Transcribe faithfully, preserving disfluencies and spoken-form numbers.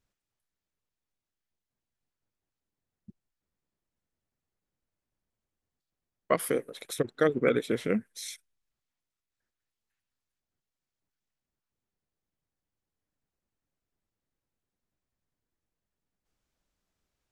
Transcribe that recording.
Parfait. Parce que sur le cas, je vais aller chercher.